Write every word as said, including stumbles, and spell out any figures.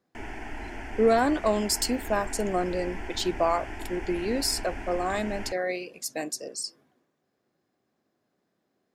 Ruan owns two flats in London which he bought through the use of parliamentary expenses.